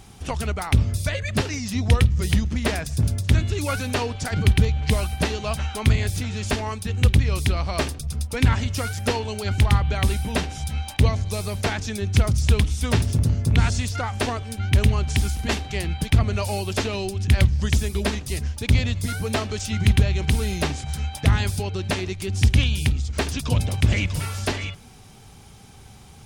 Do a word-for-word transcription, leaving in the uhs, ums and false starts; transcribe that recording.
Talking about, baby, please, you work for U P S. Since he wasn't no type of big drug dealer, my man T J Swarm didn't appeal to her. But now he trucks gold and wear fly belly boots, wealth, leather, fashion, and tough silk suits. Now she stopped fronting and wants to speak and be coming to all the shows every single weekend. To get his people number, she be begging please, dying for the day to get skis. She caught the papers.